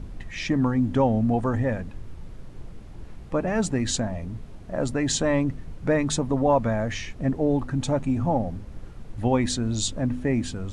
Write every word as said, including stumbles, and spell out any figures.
shimmering dome overhead. But as they sang, as they sang Banks of the Wabash and Old Kentucky Home, voices and faces